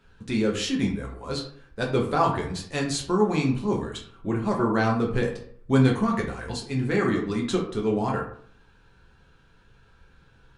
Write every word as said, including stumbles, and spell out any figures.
The idea of shooting them was that the falcons and spur-wing plovers would hover round the pit, when the crocodiles invariably took to the water.